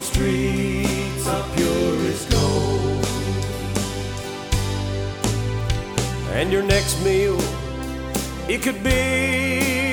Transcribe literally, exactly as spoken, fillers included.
Streets of purest gold, and your next meal, it could be